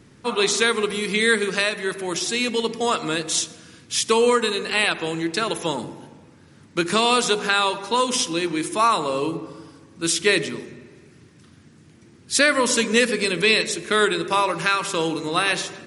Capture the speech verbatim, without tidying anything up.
Probably several of you here who have your foreseeable appointments stored in an app on your telephone because of how closely we follow the schedule. Several significant events occurred in the Pollard household in the last